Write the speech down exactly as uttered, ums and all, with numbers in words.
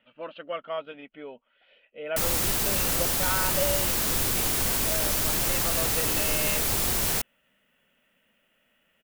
forse qualcosa di più, e l'avevo visto in un locale, eh, facevano delle